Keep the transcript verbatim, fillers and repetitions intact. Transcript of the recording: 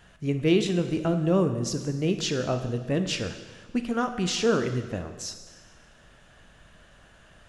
The invasion of the unknown is of the nature of an adventure. We cannot be sure in advance.